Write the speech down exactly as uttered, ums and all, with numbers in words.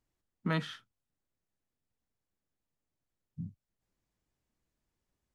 ماشي.